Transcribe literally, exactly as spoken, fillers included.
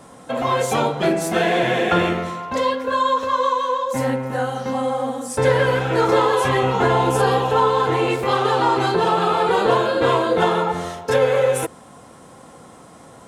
Voice open sleigh. Deck the halls, deck the halls, deck the halls with bells of holly. Fa la la la la la la la.